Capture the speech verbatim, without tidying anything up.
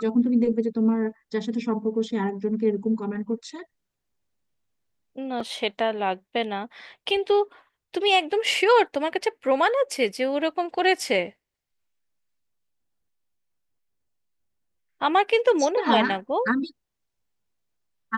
যখন তুমি দেখবে যে তোমার যার সাথে সম্পর্ক সে আরেকজনকে এরকম কমেন্ট করছে? না, সেটা লাগবে না। কিন্তু তুমি একদম শিওর তোমার কাছে প্রমাণ আছে যে ওরকম করেছে? আমার কিন্তু মনে আচ্ছা, হয় না গো। আমি